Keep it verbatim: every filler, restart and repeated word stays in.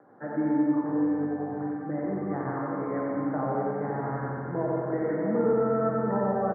Đi khu mến chào em tàu cá một đêm mưa.